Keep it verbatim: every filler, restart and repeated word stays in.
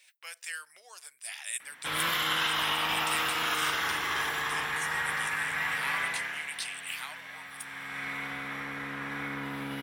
but they're more than that, and they're different.